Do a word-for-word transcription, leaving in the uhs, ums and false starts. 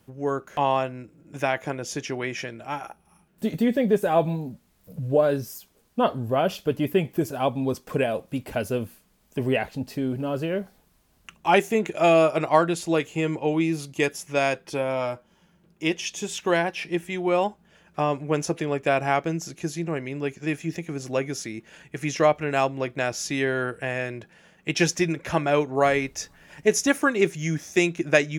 work on that kind of situation. I, do, do you think this album was not rushed, but do you think this album was put out because of the reaction to Nasir? I think uh, an artist like him always gets that uh, itch to scratch, if you will, um, when something like that happens. Because, you know what I mean? Like, if you think of his legacy, if he's dropping an album like Nasir and it just didn't come out right, it's different if you think that you